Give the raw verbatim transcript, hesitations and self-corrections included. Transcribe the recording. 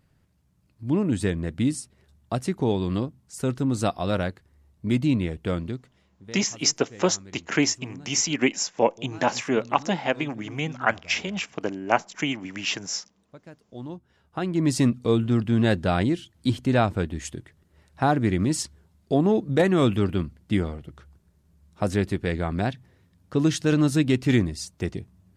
Bunun üzerine biz Atikoğlu'nu sırtımıza alarak Medine'ye döndük. This is the first decrease in D C rates for industrial after having remained unchanged for the last three revisions. Fakat onu hangimizin öldürdüğüne dair ihtilafa düştük. Her birimiz onu ben öldürdüm diyorduk. Hazreti Peygamber, kılıçlarınızı getiriniz dedi.